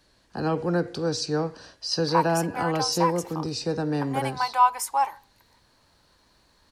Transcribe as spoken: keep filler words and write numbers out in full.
En alguna actuació cesaran en la seua condició de membres.